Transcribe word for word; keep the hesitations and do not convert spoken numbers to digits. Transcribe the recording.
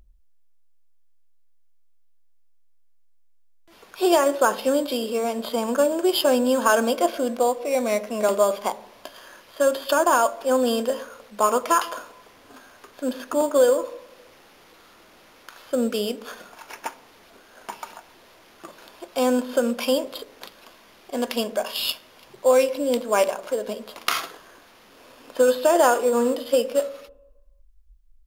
Hey guys, Lashley G here, and today I'm going to be showing you how to make a food bowl for your American Girl Dolls pet. So to start out, you'll need a bottle cap, some school glue, some beads, and some paint and a paintbrush. Or you can use whiteout for the paint. So to start out, you're going to take